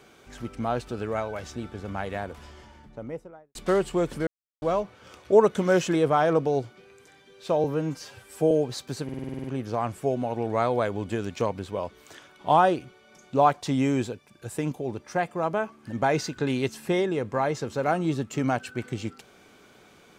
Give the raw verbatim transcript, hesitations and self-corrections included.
which most of the railway sleepers are made out of. So methylated spirits works very well, or a commercially available solvent for specifically designed for model railway will do the job as well. I like to use a, a thing called a track rubber, and basically it's fairly abrasive, so don't use it too much because you